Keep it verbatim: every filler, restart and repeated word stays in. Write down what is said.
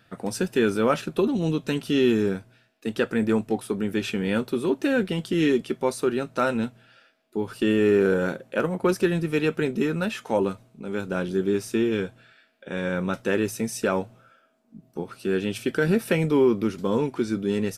Com certeza. Eu acho que todo mundo tem que, tem que aprender um pouco sobre investimentos ou ter alguém que, que possa orientar, né? Porque era uma coisa que a gente deveria aprender na escola, na verdade. Deveria ser é, matéria essencial. Porque a gente fica refém do- dos bancos e do I N